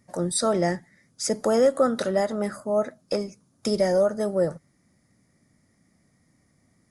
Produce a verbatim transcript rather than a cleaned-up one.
consola se puede controlar mejor el tirador de huevos.